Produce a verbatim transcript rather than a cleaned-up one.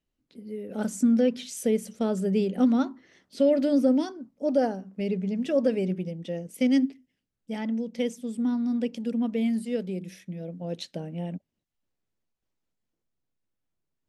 E, Aslında kişi sayısı fazla değil ama sorduğun zaman o da veri bilimci, o da veri bilimci. Senin yani bu test uzmanlığındaki duruma benziyor diye düşünüyorum o açıdan. Yani